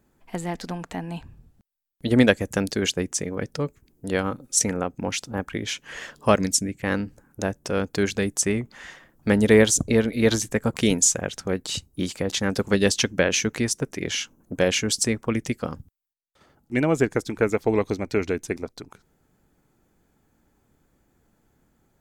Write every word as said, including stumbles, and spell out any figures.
ezzel tudunk tenni. Ugye mind a ketten tőzsdei cég vagytok, ugye a Synlab most április harmincadikán lett tőzsdei cég. Mennyire érz, ér, érzitek a kényszert, hogy így kell csináltok, vagy ez csak belső késztetés? Belső cégpolitika? Mi nem azért kezdtünk ezzel foglalkozni, mert tőzsdei cég lettünk.